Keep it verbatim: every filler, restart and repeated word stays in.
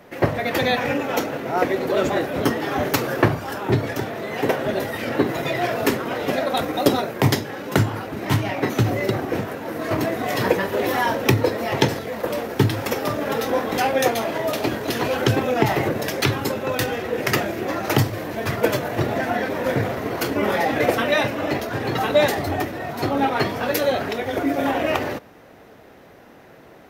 Paket, paket. Ah, gitu terus nih.